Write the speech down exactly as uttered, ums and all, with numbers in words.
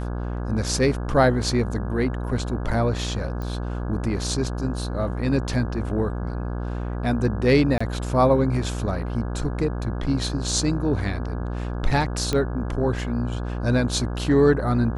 in the safe privacy of the great Crystal Palace sheds, with the assistance of inattentive workmen. And the day next following his flight, he took it to pieces single-handed, packed certain portions, and then secured unintentional